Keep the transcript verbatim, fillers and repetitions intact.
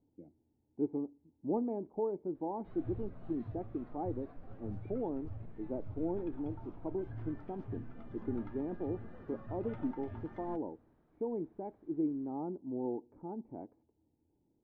Yeah. This one, one man's chorus has lost the difference between sex and private, and porn is that porn is meant for public consumption. It's an example for other people to follow. Showing sex is a non-moral context